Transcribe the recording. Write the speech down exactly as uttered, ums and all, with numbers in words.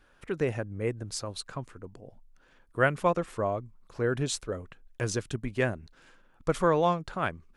After they had made themselves comfortable, Grandfather Frog cleared his throat as if to begin, but for a long time